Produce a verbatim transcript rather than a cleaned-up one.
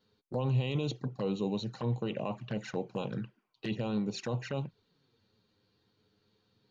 Runghaena's proposal was a concrete architectural plan, detailing the structure